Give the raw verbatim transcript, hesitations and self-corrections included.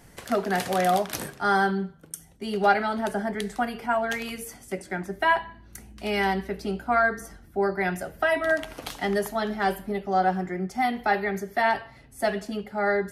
coconut oil. Um, the watermelon has one hundred twenty calories, six grams of fat, and fifteen carbs, four grams of fiber. And this one has the pina colada one hundred ten, five grams of fat, seventeen carbs,